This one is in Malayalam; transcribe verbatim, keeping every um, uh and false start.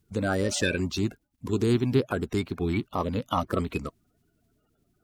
ായ ശരൺജീത് ഭുദേവിന്റെ അടുത്തേക്ക് പോയി അവനെ ആക്രമിക്കുന്നു.